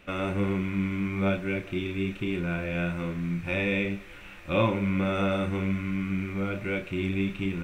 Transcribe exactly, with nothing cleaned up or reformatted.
Ahum Vajrakili Kilayahum Pe Om Ahum Vajrakili Kilayahum